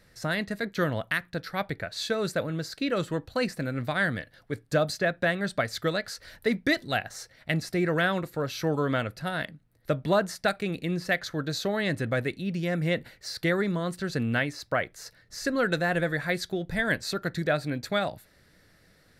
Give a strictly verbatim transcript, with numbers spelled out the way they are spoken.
Scientific journal Acta Tropica shows that when mosquitoes were placed in an environment with Dubstep Bangers by Skrillex, they bit less and stayed around for a shorter amount of time. The blood-sucking insects were disoriented by the E D M hit Scary Monsters and Nice Sprites, similar to that of every high school parent circa two thousand twelve.